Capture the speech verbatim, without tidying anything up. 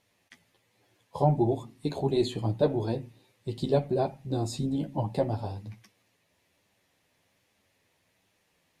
Rambourg, écroulé sur un tabouret, et qui l'appela d'un signe en camarade.